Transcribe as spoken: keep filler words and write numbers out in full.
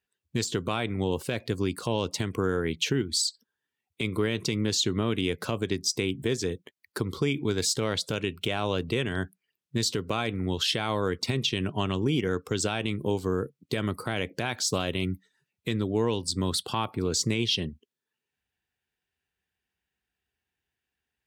Mister Biden will effectively call a temporary truce. In granting Mister Modi a coveted state visit, complete with a star-studded gala dinner, Mister Biden will shower attention on a leader presiding over democratic backsliding in the world's most populous nation.